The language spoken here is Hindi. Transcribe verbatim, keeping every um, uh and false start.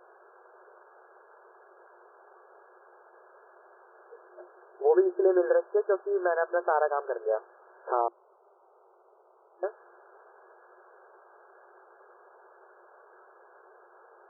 वो भी इसलिए मिल रखी है क्योंकि मैंने अपना सारा काम कर लिया। हाँ